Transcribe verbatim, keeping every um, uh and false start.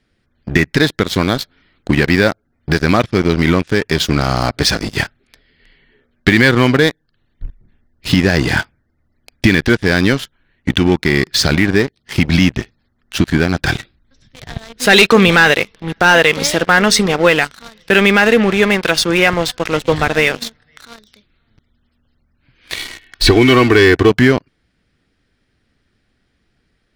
de tres personas cuya vida desde marzo de dos mil once es una pesadilla. Primer nombre, Hidaya. Tiene trece años y tuvo que salir de Giblid, su ciudad natal. Salí con mi madre, mi padre, mis hermanos y mi abuela, pero mi madre murió mientras huíamos por los bombardeos. Segundo nombre propio,